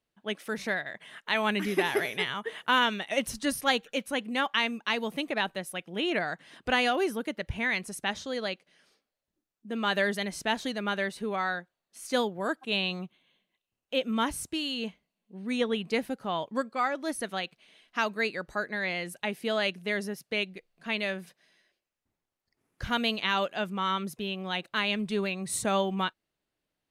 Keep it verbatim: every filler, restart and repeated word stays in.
Like, for sure. I want to do that right now. Um, it's just like, it's like, no, I'm, I will think about this like later, but I always look at the parents, especially like the mothers and especially the mothers who are still working. It must be really difficult, regardless of like how great your partner is. I feel like there's this big kind of coming out of moms being like, I am doing so much